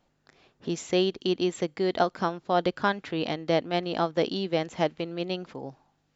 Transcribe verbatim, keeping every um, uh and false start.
He said it is a good outcome for the country and that many of the events had been meaningful.